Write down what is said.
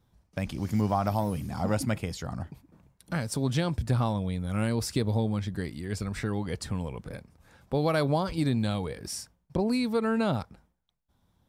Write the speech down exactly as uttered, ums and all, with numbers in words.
Thank you. We can move on to Halloween now. I rest my case, Your Honor. All right, so we'll jump to Halloween then, and I will skip a whole bunch of great years, and I'm sure we'll get to in a little bit. But what I want you to know is, believe it or not,